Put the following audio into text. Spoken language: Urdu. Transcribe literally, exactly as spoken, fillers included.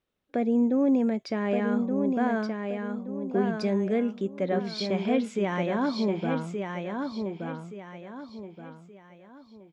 پرندوں نے مچایا ہوگا کوئی جنگل کی طرف شہر سے آیا ہوگا